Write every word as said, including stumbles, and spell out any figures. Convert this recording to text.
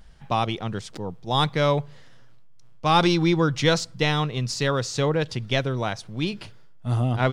Bobby underscore Blanco. Bobby, we were just down in Sarasota together last week. Uh-huh. I